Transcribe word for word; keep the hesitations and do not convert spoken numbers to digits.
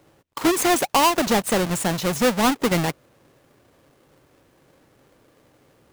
Quince has all the jet-setting essentials you'll want for your next